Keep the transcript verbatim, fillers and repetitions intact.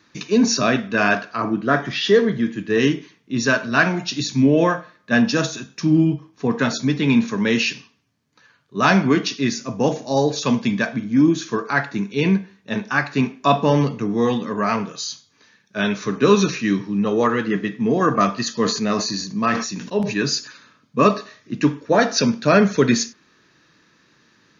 The insight that I would like to share with you today is that language is more than just a tool for transmitting information. Language is above all something that we use for acting in and acting upon the world around us. And for those of you who know already a bit more about discourse analysis, it might seem obvious, but it took quite some time for this